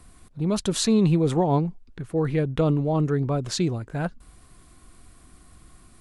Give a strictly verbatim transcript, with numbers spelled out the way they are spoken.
He must have seen he was wrong before he had done wandering by the sea like that.